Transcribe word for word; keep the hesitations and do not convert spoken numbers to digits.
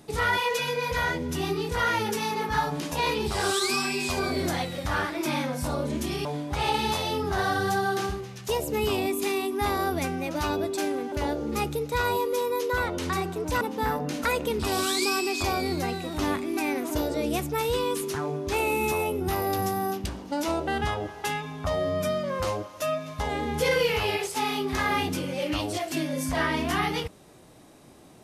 Tie him in a knot, can you tie him in a bow? Can you throw him on your shoulder like a continental soldier? Do you hang low? Yes, my ears hang low and they wobble to and fro. I can tie him in a knot, I can tie a bow. I can throw him on my shoulder like a continental soldier. Yes, my ears hang low. Do your ears hang high? Do they reach up to the sky? Are they